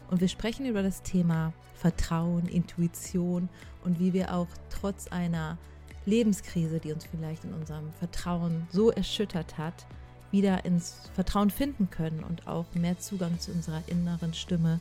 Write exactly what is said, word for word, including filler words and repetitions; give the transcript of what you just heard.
Und wir sprechen über das Thema Vertrauen, Intuition und wie wir auch trotz einer Lebenskrise, die uns vielleicht in unserem Vertrauen so erschüttert hat, wieder ins Vertrauen finden können und auch mehr Zugang zu unserer inneren Stimme